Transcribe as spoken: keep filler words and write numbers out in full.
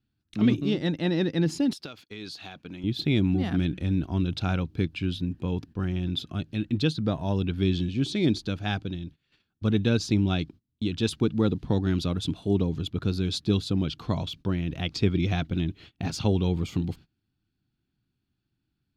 I mean, mm-hmm. yeah, and, and, and in a sense, stuff is happening. You're seeing movement yeah. in on the title pictures in both brands, uh, and, and just about all the divisions. You're seeing stuff happening, but it does seem like, yeah, just with where the programs are, there's some holdovers because there's still so much cross-brand activity happening as holdovers from before.